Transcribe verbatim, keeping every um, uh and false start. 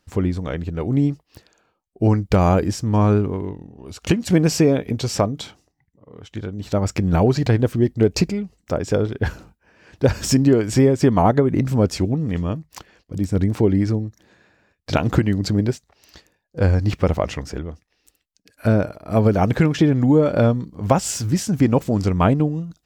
Vorlesung eigentlich in der Uni. Und da ist mal, äh, es klingt zumindest sehr interessant, steht da nicht da, was genau sich dahinter verbirgt, nur der Titel, da ist ja, da sind ja sehr, sehr mager mit Informationen immer, bei diesen Ringvorlesungen, der Ankündigung zumindest, äh, nicht bei der Veranstaltung selber. Äh, aber in der Ankündigung steht ja nur, ähm, was wissen wir noch von unserer Meinung